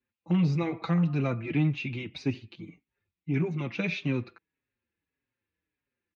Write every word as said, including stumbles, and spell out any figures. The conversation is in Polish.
On znał każdy labiryncik jej psychiki i równocześnie odkrył